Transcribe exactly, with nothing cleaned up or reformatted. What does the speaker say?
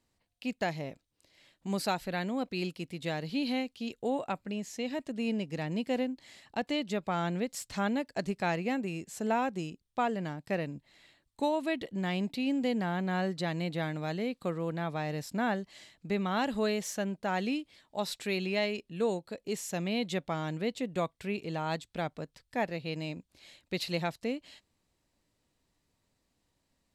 ਕੀਤਾ ਹੈ। ਮੁਸਾਫਿਰਾਂ ਨੂੰ ਅਪੀਲ ਕੀਤੀ ਜਾ ਰਹੀ ਹੈ ਕਿ ਉਹ ਆਪਣੀ ਸਿਹਤ ਦੀ ਨਿਗਰਾਨੀ ਕਰਨ ਅਤੇ ਜਾਪਾਨ ਵਿੱਚ ਸਥਾਨਕ ਅਧਿਕਾਰੀਆਂ ਦੀ ਸਲਾਹ ਦੀ ਪਾਲਣਾ ਕਰਨ। ਕੋਵਿਡ ਉੱਨੀ ਦੇ ਨਾਂ ਨਾਲ ਜਾਣੇ ਜਾਣ ਵਾਲੇ ਕੋਰੋਨਾ ਵਾਇਰਸ ਨਾਲ ਬਿਮਾਰ ਹੋਏ ਸੰਤਾਲੀ ਆਸਟ੍ਰੇਲੀਆਈ ਲੋਕ ਇਸ ਸਮੇਂ ਜਾਪਾਨ ਵਿੱਚ ਡਾਕਟਰੀ ਇਲਾਜ ਪ੍ਰਾਪਤ ਕਰ ਰਹੇ ਨੇ। ਪਿਛਲੇ ਹਫ਼ਤੇ